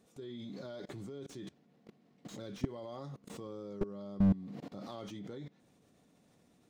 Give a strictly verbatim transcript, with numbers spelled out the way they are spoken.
the uh, converted uh, Duo R for um, uh, R G B.